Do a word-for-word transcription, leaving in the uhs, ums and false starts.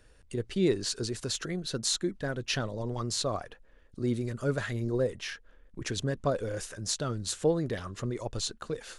It appears as if the streams had scooped out a channel on one side, leaving an overhanging ledge, which was met by earth and stones falling down from the opposite cliff.